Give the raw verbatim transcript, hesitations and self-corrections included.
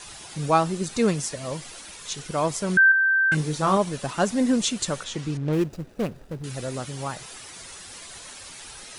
and while he was doing so, she could also and resolve that the husband whom she took should be made to think that he had a loving wife.